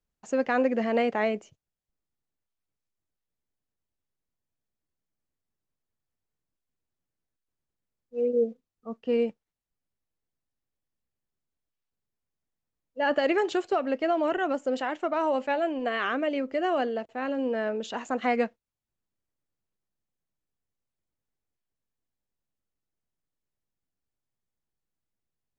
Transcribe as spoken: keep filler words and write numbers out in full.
احسبك عندك دهانات عادي. اوكي. اوكي. لا تقريبا شفته قبل كده مرة، بس مش عارفة بقى هو فعلا عملي وكده ولا فعلا مش احسن حاجة.